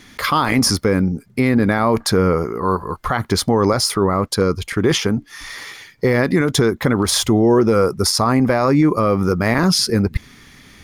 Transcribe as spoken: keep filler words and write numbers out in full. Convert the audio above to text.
kinds has been in and out uh, or, or practiced more or less throughout uh, the tradition. And, you know, to kind of restore the, the sign value of the Mass and the